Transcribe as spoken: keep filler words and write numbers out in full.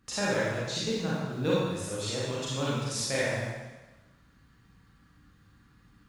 Tell her that she did not look as though she had much money to spare.